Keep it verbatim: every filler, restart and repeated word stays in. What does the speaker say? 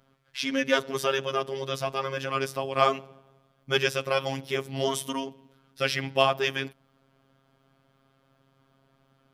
Și imediat cum s-a lepădat omul de Satana, merge la restaurant, merge să tragă un chef monstru, să-și îmbată eventual